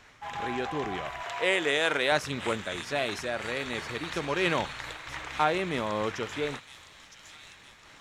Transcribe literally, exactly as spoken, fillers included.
Río Turbio, L R A cincuenta y seis, R N Cerrito Moreno, A M ochocientos.